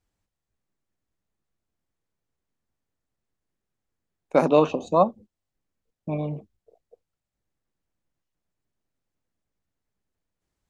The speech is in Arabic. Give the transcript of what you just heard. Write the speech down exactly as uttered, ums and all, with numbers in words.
في حداشر صح؟ مم.